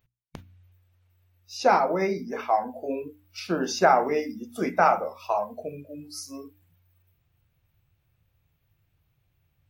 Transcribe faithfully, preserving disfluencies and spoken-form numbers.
夏威夷航空是夏威夷最大的航空公司。